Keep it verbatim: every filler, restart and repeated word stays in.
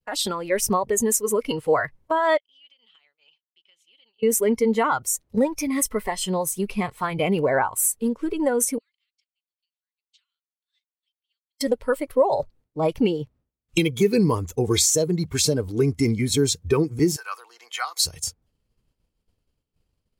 professional your small business was looking for. But you didn't hire me because you didn't use LinkedIn Jobs. LinkedIn has professionals you can't find anywhere else, including those who to the perfect role, like me. In a given month, over seventy percent of LinkedIn users don't visit other leading job sites.